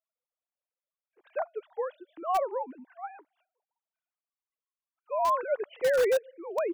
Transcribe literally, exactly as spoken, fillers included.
Except, of course, it's not a Roman triumph. Gone are the chariots who await